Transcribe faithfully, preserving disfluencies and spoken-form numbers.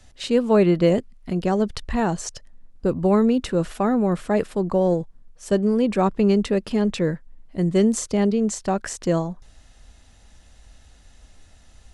She avoided it and galloped past, but bore me to a far more frightful goal, suddenly dropping into a canter, and then standing stock still.